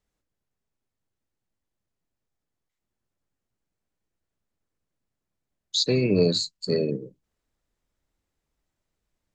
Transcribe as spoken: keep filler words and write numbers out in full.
Sí, este,